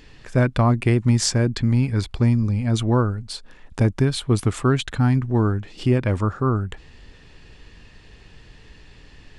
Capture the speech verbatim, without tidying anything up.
That dog gave me said to me as plainly as words that this was the first kind word he had ever heard.